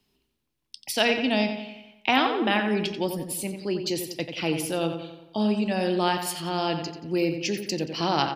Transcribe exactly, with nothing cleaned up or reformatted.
So, you know, our marriage wasn't simply just a case of, oh, you know, life's hard, we've drifted apart.